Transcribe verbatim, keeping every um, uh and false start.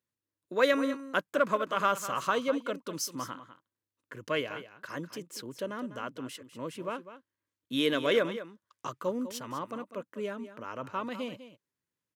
वयम् अत्र भवतः साहाय्यं कर्तुं स्मः। कृपया काञ्चित् सूचनां दातुं शक्नोषि वा, येन वयम् अकौण्ट् समापनप्रक्रियां प्रारभामहे?